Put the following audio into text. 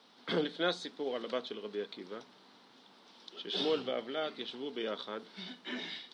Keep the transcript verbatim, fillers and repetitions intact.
לפני הסיפור על הבת של רבי עקיבא, ששמואל ואבלת ישבו ביחד